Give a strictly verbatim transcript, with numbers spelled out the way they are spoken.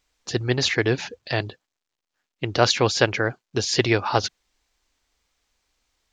Its administrative and industrial centre the city of Hazgarzhsk.